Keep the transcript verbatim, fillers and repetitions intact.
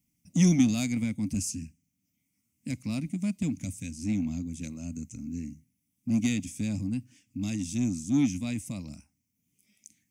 e o milagre vai acontecer. É claro que vai ter um cafezinho, uma água gelada também. Ninguém é de ferro, né? Mas Jesus vai falar.